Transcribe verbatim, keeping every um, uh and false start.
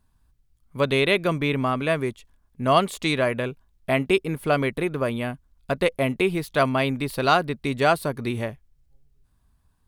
ਵਧੇਰੇ ਗੰਭੀਰ ਮਾਮਲਿਆਂ ਵਿੱਚ, ਨਾਨ ਸਟੀਰਾਇਡਲ ਐਂਟੀ ਇਨਫ਼ਲਾਮੇਟਰੀ ਦਵਾਈਆਂ ਅਤੇ ਐਂਟੀਹਿਸਟਾਮਾਈਨ ਦੀ ਸਲਾਹ ਦਿੱਤੀ ਜਾ ਸਕਦੀ ਹੈ।